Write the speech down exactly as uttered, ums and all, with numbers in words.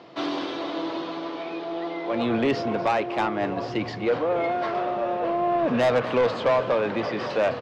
When you listen to by Kamen six gear, never close throttle, this is uh,